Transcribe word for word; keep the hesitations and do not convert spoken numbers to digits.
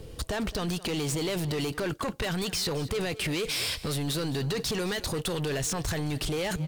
tandis que les élèves de l'école Copernic seront évacués dans une zone de deux kilomètres autour de la centrale nucléaire.